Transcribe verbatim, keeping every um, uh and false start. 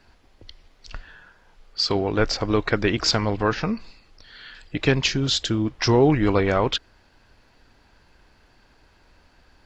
So let's have a look at the X M L version. You can choose to draw your layout.